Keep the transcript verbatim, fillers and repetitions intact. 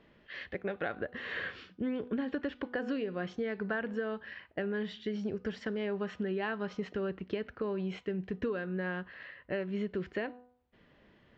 tak naprawdę. No ale to też pokazuje właśnie, jak bardzo mężczyźni utożsamiają własne ja właśnie z tą etykietką i z tym tytułem na wizytówce.